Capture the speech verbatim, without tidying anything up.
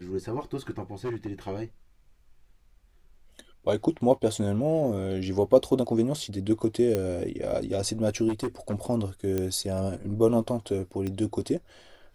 Je voulais savoir, toi, ce que t'en pensais du télétravail. Bah écoute, moi personnellement, euh, j'y vois pas trop d'inconvénients si des deux côtés euh, il y a, il y a assez de maturité pour comprendre que c'est un- une bonne entente pour les deux côtés.